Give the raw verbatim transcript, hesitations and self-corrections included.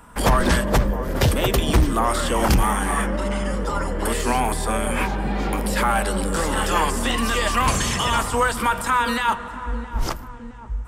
Partner, maybe you lost your mind. What's wrong, son? I'm tired of losing. I'm sitting up drunk, and I swear it's my time now.